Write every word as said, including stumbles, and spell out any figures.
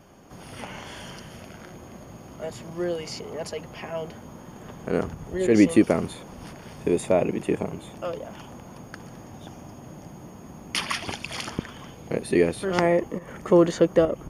That's really skinny. That's like a pound. I know. Really Should be two pounds. If it was fat, it'd be two pounds. Oh, yeah. Alright, see you guys. Alright, cool, just hooked up.